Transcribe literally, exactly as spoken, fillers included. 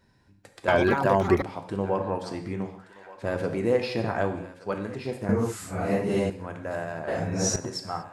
التعليق العمل بتاعهم بيبقى حاطينه بره وسايبينه، ف- فبيضايق الشارع قوي. ولا انت شايف نعمله في مكان تاني، ولا الناس هتسمع؟